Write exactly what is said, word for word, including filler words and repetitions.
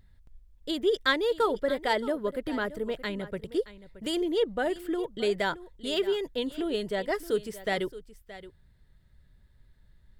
ఇది అనేక ఉపరకాల్లో ఒకటి మాత్రమే అయినప్పటికీ, దీనిని బర్డ్ ఫ్లూ లేదా ఏవియన్ ఇన్ఫ్లుఎంజాగా సూచిస్తారు.